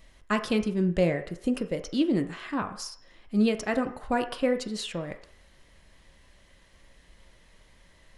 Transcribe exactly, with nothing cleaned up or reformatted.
I can't even bear to think of it, even in the house, and yet I don't quite care to destroy it.